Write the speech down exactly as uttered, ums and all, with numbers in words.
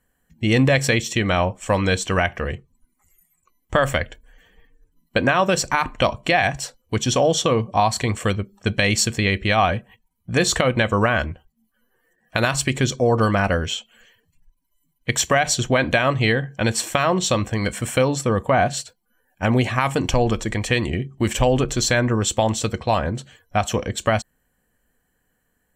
the index H T M L from this directory. Perfect. But now this app.get, which is also asking for the, the base of the A P I, this code never ran. And that's because order matters. Express has went down here and it's found something that fulfills the request, and we haven't told it to continue. We've told it to send a response to the client. That's what Express